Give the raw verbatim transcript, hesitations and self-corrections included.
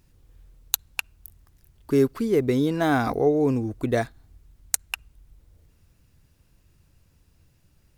Kwaku yɛ banyin a wɔwoo no wɔ kuda.